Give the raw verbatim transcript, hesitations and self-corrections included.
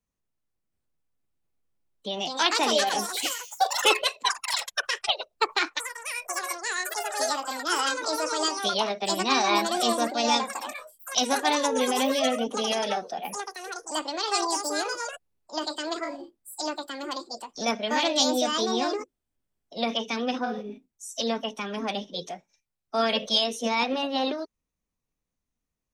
Tiene ocho libros. Silla determinada. Eso fue la... Esos fueron los primeros libros que escribió la autora. Los primeros, en mi opinión, los que están mejor, los que están mejor escritos. Los primeros, en mi opinión, los que están mejor, los que están mejor escritos. Porque Ciudad Media Luz